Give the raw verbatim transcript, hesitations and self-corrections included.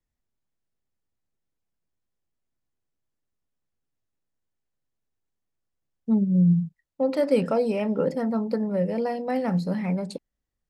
Ừ. Nếu thế thì có gì em gửi thêm thông tin về cái lấy máy làm sửa hàng cho chị.